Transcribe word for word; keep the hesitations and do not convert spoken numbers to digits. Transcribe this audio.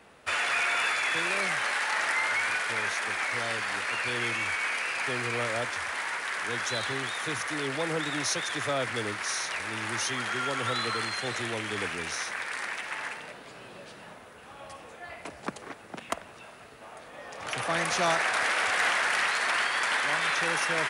Of course, the crowd appearing something like that. Whitechapel, fifty, one hundred sixty-five minutes, and he received the one hundred forty-one deliveries. It's a fine shot. Long chase here